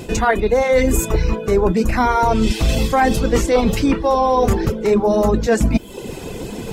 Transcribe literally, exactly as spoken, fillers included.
Target is, they will become friends with the same people, they will just be